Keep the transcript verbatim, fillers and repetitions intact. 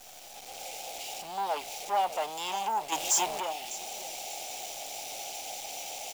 Мой папа не любит тебя.